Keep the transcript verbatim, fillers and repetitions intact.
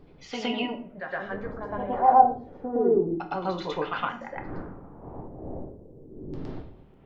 So you one hundred percent opposed to a concept.